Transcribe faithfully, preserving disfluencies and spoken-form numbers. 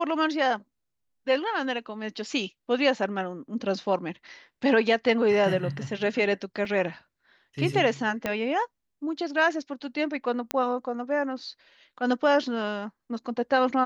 por lo menos ya, de alguna manera, como he dicho, sí, podrías armar un, un Transformer, pero ya tengo idea de lo que se refiere a tu carrera. Qué Sí, sí. interesante, oye, ya. Muchas gracias por tu tiempo y cuando puedo, cuando veamos, cuando puedas, eh, nos contactamos